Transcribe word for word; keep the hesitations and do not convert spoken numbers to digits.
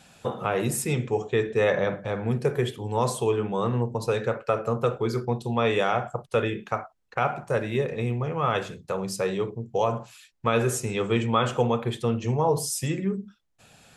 Aí sim, porque te- é, é muita questão. O nosso olho humano não consegue captar tanta coisa quanto uma I A captaria, cap- captaria em uma imagem. Então, isso aí eu concordo. Mas, assim, eu vejo mais como uma questão de um auxílio